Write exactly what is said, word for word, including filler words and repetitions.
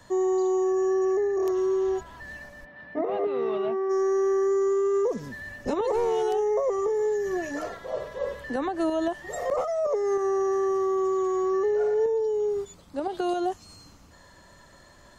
Gamagula. Gamagula.